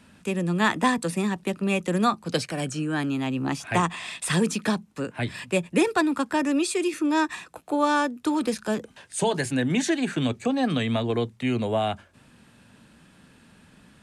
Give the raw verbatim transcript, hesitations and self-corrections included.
てるのがダートせんはっぴゃくメートルの今年から ジーワン になりました、はい、サウジカップ、はい、で連覇のかかるミシュリフがここはどうですか？そうですね、ミシュリフの去年の今頃っていうのは